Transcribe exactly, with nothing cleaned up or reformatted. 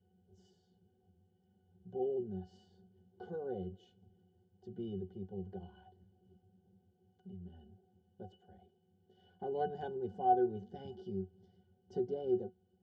boldness, courage to be the people of God. Amen. Let's pray. Our Lord and Heavenly Father, we thank you today that